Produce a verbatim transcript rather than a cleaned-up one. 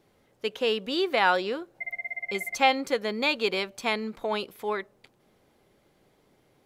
The K B value is ten to the negative ten point four.